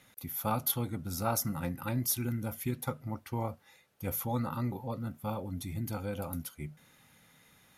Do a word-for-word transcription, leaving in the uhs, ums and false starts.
Die Fahrzeuge besaßen einen Einzylinder-Viertaktmotor, der vorne angeordnet war und die Hinterräder antrieb.